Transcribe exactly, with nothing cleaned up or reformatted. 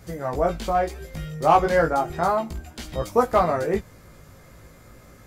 our website, robinair dot com, or click on our